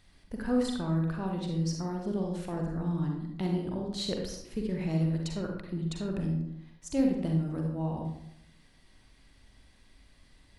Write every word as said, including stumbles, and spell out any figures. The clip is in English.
The Coast Guard cottages are a little farther on, and an old ship's figurehead of a Turk in a turban stared at them over the wall.